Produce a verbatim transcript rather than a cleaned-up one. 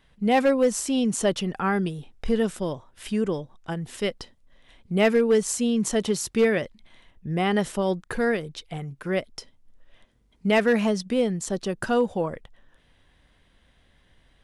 Never was seen such an army, pitiful, futile, unfit. Never was seen such a spirit, manifold courage and grit. Never has been such a cohort